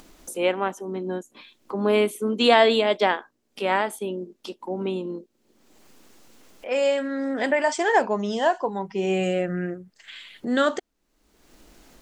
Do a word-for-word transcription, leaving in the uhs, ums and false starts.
Conocer más o menos cómo es un día a día allá, qué hacen, qué comen. Em, en relación a la comida, como que em, no